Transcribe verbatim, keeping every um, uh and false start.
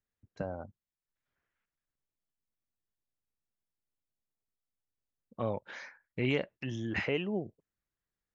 انت. اه. هي الحلو